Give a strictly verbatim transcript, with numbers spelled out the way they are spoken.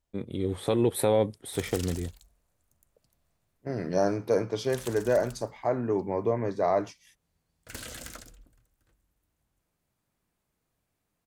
يوصل له بسبب السوشيال ميديا. مم. يعني انت انت شايف ان ده انسب حل وموضوع ما يزعلش؟